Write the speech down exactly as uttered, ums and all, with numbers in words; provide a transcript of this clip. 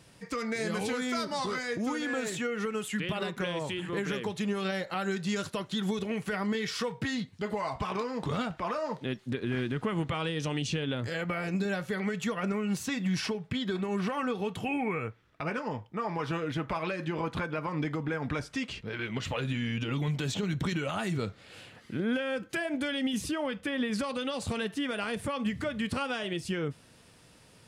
Étonné, monsieur, oui, ça m'aurait étonné. Oui, monsieur, je ne suis pas d'accord. Et je continuerai à le dire tant qu'ils voudront fermer Shopee. De quoi? Pardon? Quoi? Pardon? de, de, de quoi vous parlez, Jean-Michel? Eh ben, de la fermeture annoncée du Shopee de nos gens le retrouvent. Ah bah non, non, moi je, je parlais du retrait de la vente des gobelets en plastique. Mais, mais moi je parlais du, de l'augmentation du prix de la rave. Le thème de l'émission était les ordonnances relatives à la réforme du code du travail, messieurs.